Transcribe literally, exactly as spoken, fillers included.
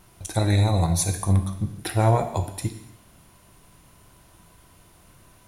Tra la jalon, sed kun kontraŭa optiko.